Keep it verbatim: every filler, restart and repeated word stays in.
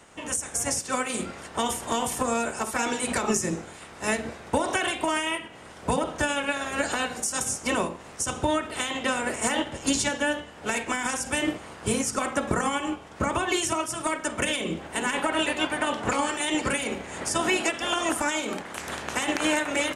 The success story of, of uh, a family comes in. Uh, both are required, both are, are, are you know, support and uh, help each other. Like my husband, he's got the brawn, probably he's also got the brain, and I got a little bit of brawn and brain. So we get along fine, and we have made